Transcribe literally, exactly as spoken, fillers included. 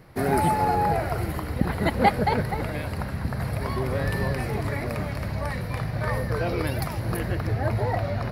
Seven minutes.